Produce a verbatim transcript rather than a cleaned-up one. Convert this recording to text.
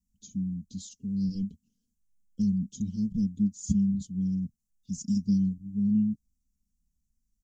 to describe, um, to have like good scenes where he's either running